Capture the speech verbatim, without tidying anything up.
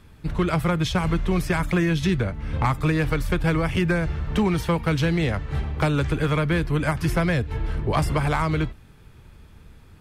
كل أفراد الشعب التونسي عقلية جديدة، عقلية فلسفتها الوحيدة تونس فوق الجميع. قلت الإضرابات والاعتصامات وأصبح العامل